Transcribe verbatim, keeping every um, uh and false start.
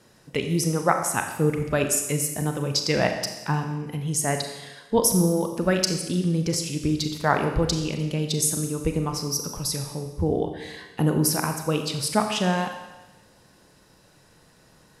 that using a rucksack filled with weights is another way to do it. Um, and he said, what's more, the weight is evenly distributed throughout your body and engages some of your bigger muscles across your whole core. And it also adds weight to your structure